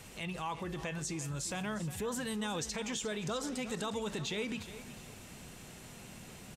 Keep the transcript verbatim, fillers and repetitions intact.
any awkward dependencies in the center, and fills it in now as Tetris Ready doesn't take the double with a J because